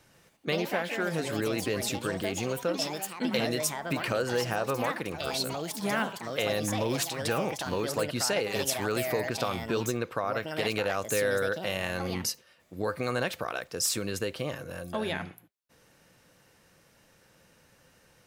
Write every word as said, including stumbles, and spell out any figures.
manufacturer has really been super engaging with us, and it's because they have a marketing person. Yeah. And most don't. Most, like you say, it's really focused on building the product, getting it out there, and working on the next product as soon as they can. And, oh, yeah.